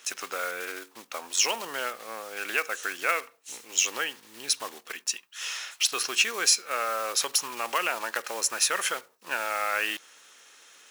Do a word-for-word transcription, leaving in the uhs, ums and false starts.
идти туда, ну, там, с женами, Илья такой, я с женой не смогу прийти. Что случилось? Собственно, на Бали она каталась на серфе, и